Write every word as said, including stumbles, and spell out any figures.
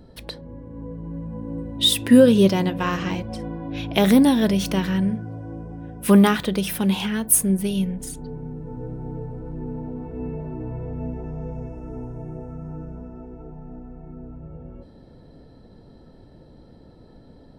Spüre hier deine Wahrheit. Erinnere dich daran, wonach du dich von Herzen sehnst.